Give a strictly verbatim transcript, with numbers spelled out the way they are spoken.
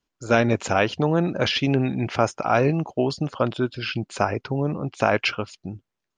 Seine Zeichnungen erschienen in fast allen großen französischen Zeitungen und Zeitschriften.